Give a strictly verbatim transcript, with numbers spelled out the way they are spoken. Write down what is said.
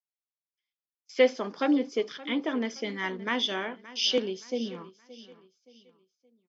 C'est son premier titre international majeur chez les seniors.